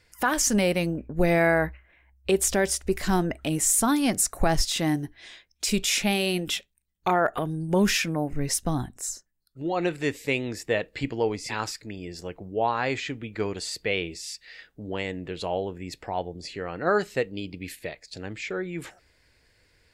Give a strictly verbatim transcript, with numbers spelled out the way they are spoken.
fascinating where it starts to become a science question to change our emotional response. One of the things that people always ask me is like, why should we go to space when there's all of these problems here on Earth that need to be fixed? And I'm sure you've